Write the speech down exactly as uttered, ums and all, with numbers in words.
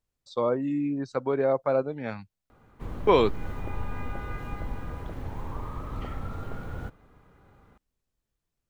só e saborear a parada mesmo. Pô,